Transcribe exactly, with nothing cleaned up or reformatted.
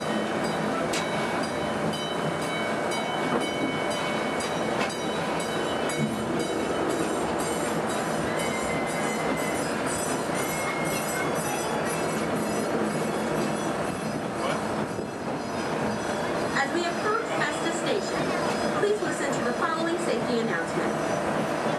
As we approach Estes Station, please listen to the following safety announcement.